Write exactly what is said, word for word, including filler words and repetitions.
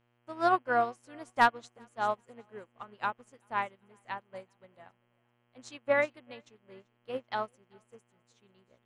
The little girls soon established themselves in a group on the opposite side of Miss Adelaide's window, and she very good-naturedly gave Elsie the assistance she needed.